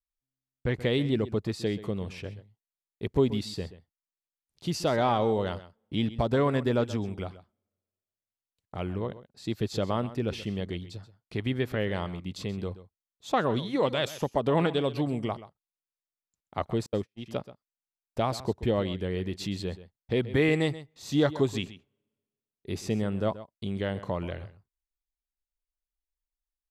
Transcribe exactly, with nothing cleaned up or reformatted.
perché egli lo potesse riconoscere. E poi disse: «Chi sarà ora il padrone della giungla?» Allora si fece avanti la scimmia grigia, che vive fra i rami, dicendo: «Sarò io adesso padrone della giungla!» A questa uscita, Ta scoppiò a ridere e decise: «Ebbene, sia così!» E se ne andò in gran collera.